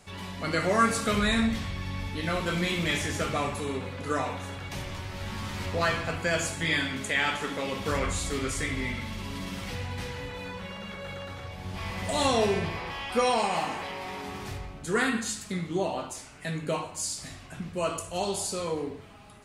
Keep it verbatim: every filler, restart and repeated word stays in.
When the horns come in, you know the meanness is about to drop. Quite a thespian, theatrical approach to the singing. Oh God! Drenched in blood and guts, but also